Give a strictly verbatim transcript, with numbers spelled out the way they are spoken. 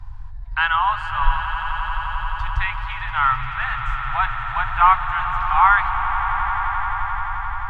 And also, to take heed in our midst, what, what doctrines are